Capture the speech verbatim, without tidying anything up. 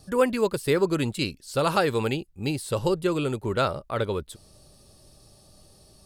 అటువంటి ఒక సేవ గురించి సలహా ఇవ్వమని మీ సహోద్యోగులను కూడా అడగవచ్చు.